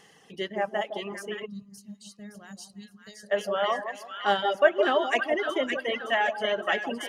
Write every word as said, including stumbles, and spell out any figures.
We did have that gang there last week as well. Uh, but, you know, I kind of tend to think that uh, the Vikings